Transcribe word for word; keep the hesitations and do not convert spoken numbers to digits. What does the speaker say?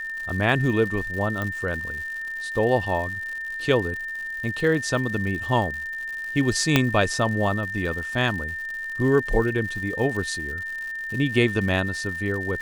A man who lived with one unfriendly stole a hog, killed it, and carried some of the meat home. He was seen by someone of the other family, who reported him to the overseer, and he gave the man a severe whipping.